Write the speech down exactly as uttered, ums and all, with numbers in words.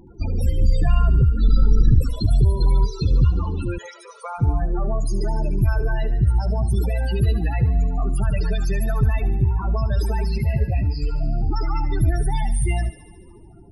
I want you out of my life. I want you back in the night. I'm trying to cut you no knife. I want to slice you and catch you. My heart is possessive.